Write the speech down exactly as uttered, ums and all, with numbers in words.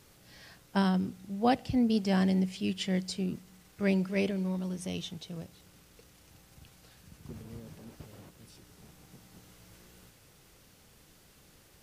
Um, what can be done in the future to bring greater normalization to it?